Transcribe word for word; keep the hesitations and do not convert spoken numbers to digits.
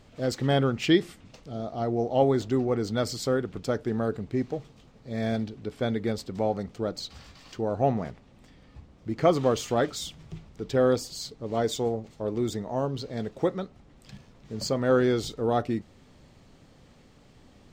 As Commander-in-Chief, uh, I will always do what is necessary to protect the American people and defend against evolving threats to our homeland. Because of our strikes, the terrorists of ISIL are losing arms and equipment. In some areas, Iraqi